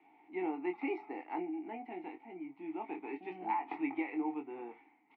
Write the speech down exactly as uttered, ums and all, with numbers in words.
you know, they taste it, and nine times out of ten you do love it, but it's just mm. actually getting over the